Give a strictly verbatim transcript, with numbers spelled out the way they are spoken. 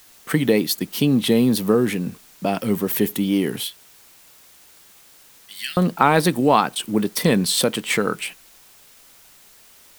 predates the King James Version by over fifty years. Young Isaac Watts would attend such a church.